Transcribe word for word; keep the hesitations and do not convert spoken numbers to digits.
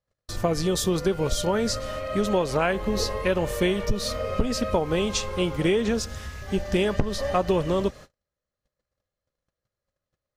faziam suas devoções e os mosaicos eram feitos principalmente em igrejas e templos, adornando